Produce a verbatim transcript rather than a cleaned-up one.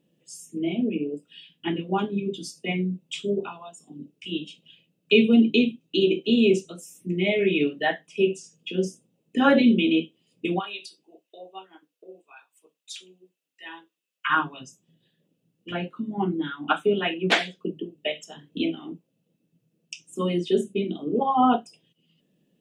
scenarios, and they want you to spend two hours on each. Even if it is a scenario that takes just thirty minutes, they want you to go over and over for two damn hours. Like, come on now. I feel like you guys could do better, you know. So it's just been a lot.